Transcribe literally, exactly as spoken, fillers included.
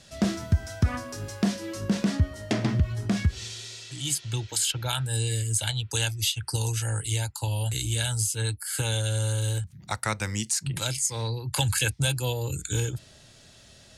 Lisp był postrzegany, zanim pojawił się Clojure, jako język e, akademicki, bardzo konkretnego e,